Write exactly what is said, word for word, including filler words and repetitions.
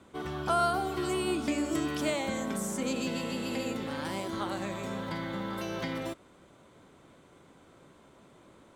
Only you can see my heart.